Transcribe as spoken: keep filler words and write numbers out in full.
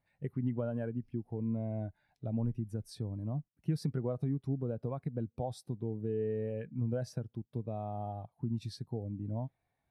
e quindi guadagnare di più con eh, la monetizzazione, no? Che io ho sempre guardato YouTube, ho detto va che bel posto dove non deve essere tutto da quindici secondi, no?